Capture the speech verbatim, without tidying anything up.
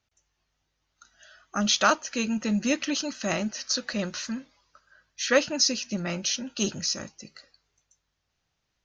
Anstatt gegen den wirklichen Feind zu kämpfen, schwächen sich die Menschen gegenseitig.